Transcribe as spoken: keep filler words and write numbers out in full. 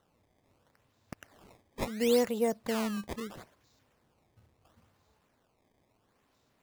сбер я тонкий